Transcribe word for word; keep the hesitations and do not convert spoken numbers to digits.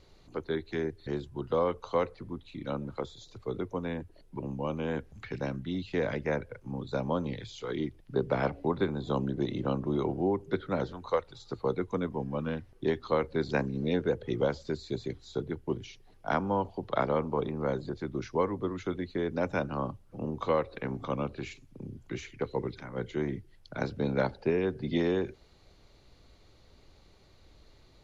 خاطر که حزب الله کارتی بود که ایران میخواست استفاده کنه به عنوان پلن بی که اگر زمانی اسرائیل به برخورد نظامی به ایران روی آورد بتونه از اون کارت استفاده کنه به عنوان یک کارت زمینه و پیوست سیاسی اقتصادی خودش. اما خب الان با این وضعیت دشوار روبرو شده که نه تنها اون کارت امکاناتش به شکل قابل توجهی از بین رفته، دیگه